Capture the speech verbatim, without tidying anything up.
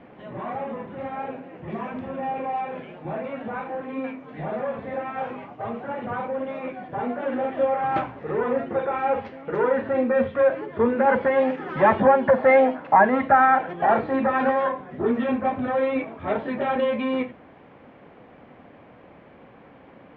मनीष भागोनी, मनोज सिराल, पंकज भागोनी, पंकज लक्षोरा, रोहित प्रकाश, रोहित सिंह बिष्ट, सुंदर सिंह, यशवंत सिंह, अनीता, हर्षी बानो, गुंजन कपलोई, हर्षिता नेगी।